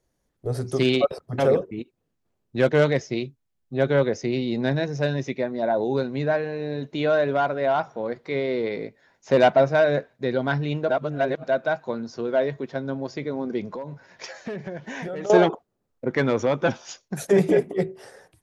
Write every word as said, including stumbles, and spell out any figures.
No sé, ¿tú, tú Sí, has creo que escuchado? sí. Yo creo que sí. Yo creo que sí. Y no es necesario ni siquiera mirar a Google. Mira al tío del bar de abajo. Es que se la pasa de, de lo más lindo, pues las patatas con su radio escuchando música en un rincón. Yo Él se lo no. mejor que nosotros. Sí.